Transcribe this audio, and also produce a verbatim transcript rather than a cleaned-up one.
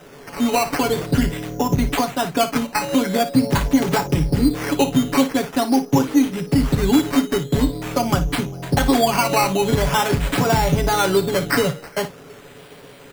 You are for the street, oh because I got me, I feel rapping, I can't rap it. Oh because I can move for you, you teach me who keep it do, someone too. Everyone how I'm moving and how to pull out a hand down and losing a clear.